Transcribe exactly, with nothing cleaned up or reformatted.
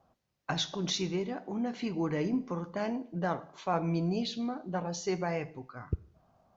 Es considera una figura important del feminisme de la seva època.